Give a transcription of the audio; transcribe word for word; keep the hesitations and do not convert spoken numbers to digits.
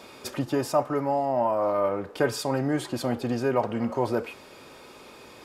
Expliquer simplement euh, quels sont les muscles qui sont utilisés lors d'une course d'appui.